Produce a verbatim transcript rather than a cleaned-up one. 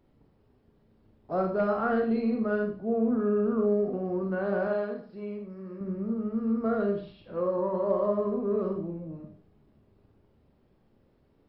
قد علم كل أناس مشربهم